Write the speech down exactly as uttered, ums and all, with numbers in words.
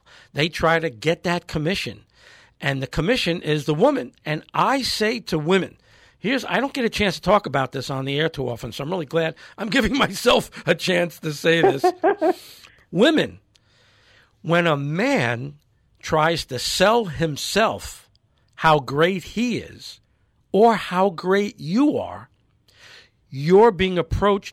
They try to get that commission, and the commission is the woman. And I say to women, here's, I don't get a chance to talk about this on the air too often, so I'm really glad I'm giving myself a chance to say this. Women, when a man tries to sell himself how great he is or how great you are, you're being approached